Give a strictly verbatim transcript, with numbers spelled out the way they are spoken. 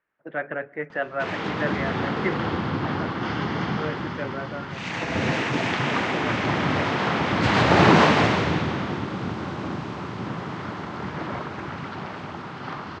रख रख के चल रहा था, किधर गया मैं फिर तो ऐसे चल रहा था।